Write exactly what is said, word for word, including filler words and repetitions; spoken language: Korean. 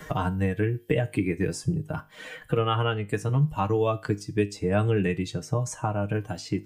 아내를 빼앗기게 되었습니다. 그러나 하나님께서는 바로와 그 집에 재앙을 내리셔서 사라를 다시